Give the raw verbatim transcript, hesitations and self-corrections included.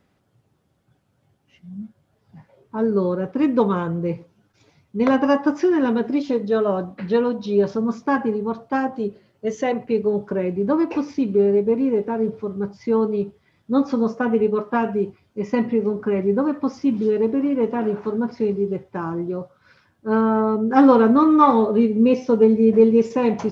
Allora, tre domande. Nella trattazione della matrice geolo- geologia sono stati riportati esempi concreti. Dove è possibile reperire tali informazioni? Non sono stati riportati esempi concreti. Dove è possibile reperire tali informazioni di dettaglio? Uh, allora, non ho rimesso degli, degli esempi